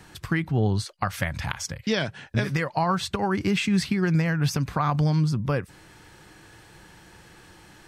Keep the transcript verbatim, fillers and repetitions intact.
prequels are fantastic. Yeah. And there are story issues here and there. There's some problems, but